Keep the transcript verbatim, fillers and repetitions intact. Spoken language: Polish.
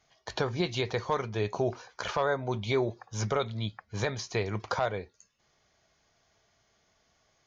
Kto wiedzie te hordy ku krwawemu dziełu zbrodni, zemsty lub kary?